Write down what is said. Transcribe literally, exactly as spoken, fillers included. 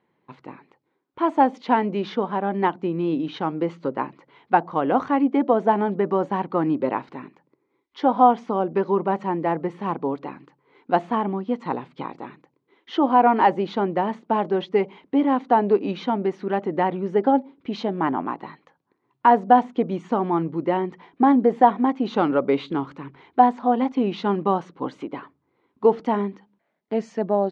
رفتند. پس از چندی شوهران نقدینه ایشان بستدند و کالا خریده با زنان به بازرگانی برفتند. چهار سال به غربت اندر به سر بردند و سرمایه تلف کردند. شوهران از ایشان دست برداشته برفتند و ایشان به صورت دریوزگان پیش من آمدند. از بس که بی سامان بودند من به زحمت ایشان را بشناختم و از حالت ایشان باز پرسیدم. گفتند قصه باز